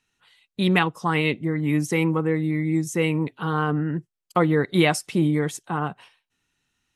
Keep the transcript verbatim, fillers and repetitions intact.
email client you're using, whether you're using, um, or your E S P, your uh,